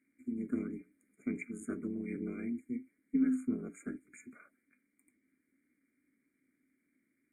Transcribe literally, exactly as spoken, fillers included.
Nie goli. Trącił z zadumą jednoręki i wysnuł na wszelki przypadek.